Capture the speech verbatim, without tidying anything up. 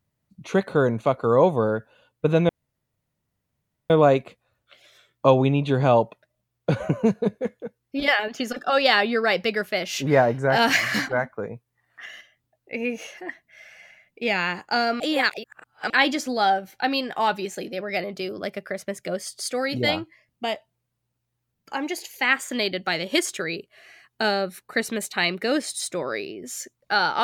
trick her and fuck her over, but then they're, they're like, oh, we need your help. Yeah, and she's like, oh yeah, you're right, bigger fish. Yeah, exactly. Uh, exactly. Yeah. Um, yeah. I just love, I mean, obviously they were going to do like a Christmas ghost story yeah. thing, but I'm just fascinated by the history of Christmas time ghost stories. Uh,